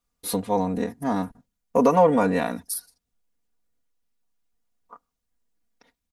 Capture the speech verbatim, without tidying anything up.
olsun falan diye. Ha. O da normal yani.